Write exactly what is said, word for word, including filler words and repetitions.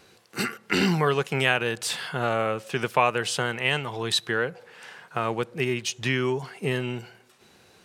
We're looking at it uh, through the Father, Son, and the Holy Spirit, uh, what they each do in